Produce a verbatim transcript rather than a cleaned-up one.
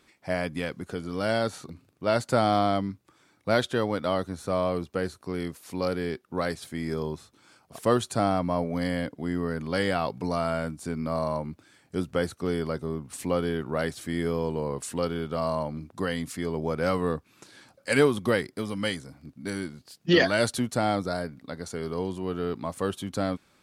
had yet, because the last last time, last year I went to Arkansas, it was basically flooded rice fields. First time I went, we were in layout blinds, and um, it was basically like a flooded rice field or a flooded um, grain field or whatever. And it was great. It was amazing. It's, yeah. The last two times, I like I said, those were the, my first two times.